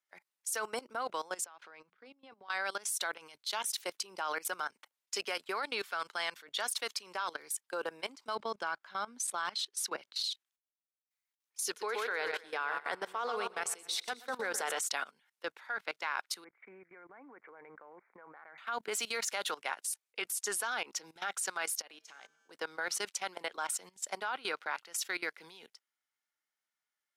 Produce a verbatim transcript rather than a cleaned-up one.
So Mint Mobile is offering premium wireless starting at just fifteen dollars a month. To get your new phone plan for just fifteen dollars, go to mintmobile.com slash switch. Support for N P R and the following message come from Rosetta Stone, the perfect app to achieve your language learning goals no matter how busy your schedule gets. It's designed to maximize study time with immersive ten-minute lessons and audio practice for your commute.